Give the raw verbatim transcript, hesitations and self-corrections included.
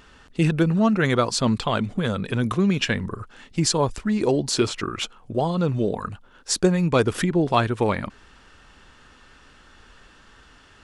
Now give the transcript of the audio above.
He had been wandering about some time when, in a gloomy chamber, he saw three old sisters, wan and worn, spinning by the feeble light of a lamp.